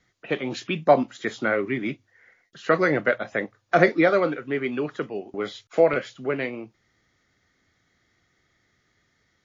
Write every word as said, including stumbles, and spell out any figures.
hitting speed bumps just now, really. Struggling a bit, I think. I think the other one that was maybe notable was Forrest winning